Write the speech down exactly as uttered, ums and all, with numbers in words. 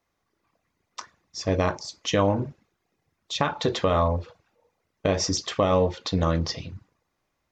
So that's John chapter twelve, verses twelve to nineteen.